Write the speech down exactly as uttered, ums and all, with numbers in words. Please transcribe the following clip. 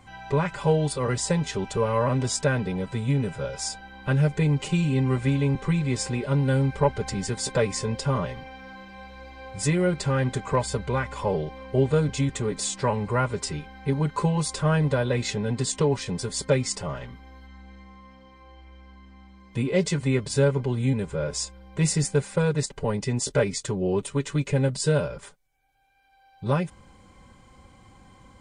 Black holes are essential to our understanding of the universe, and have been key in revealing previously unknown properties of space and time. Zero time to cross a black hole, although due to its strong gravity, it would cause time dilation and distortions of space-time. The edge of the observable universe, this is the furthest point in space towards which we can observe light.